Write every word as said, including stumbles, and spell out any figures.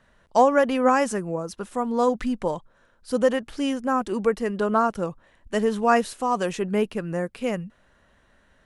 Already rising was, but from low people, so that it pleased not Ubertin Donato that his wife's father should make him their kin.